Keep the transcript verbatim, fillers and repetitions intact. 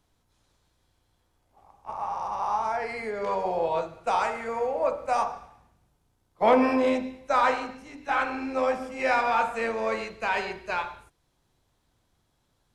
哎呦，だよだ。今日第一弾の幸せをいたいた。